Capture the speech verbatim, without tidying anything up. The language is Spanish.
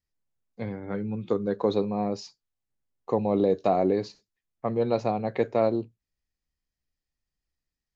Eh, hay un montón de cosas más como letales. Cambio en la sábana, ¿qué tal?